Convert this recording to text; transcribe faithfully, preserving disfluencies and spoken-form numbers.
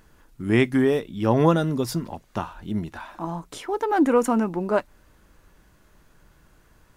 외교에 영원한 것은 없다입니다. 아, 키워드만 들어서는 뭔가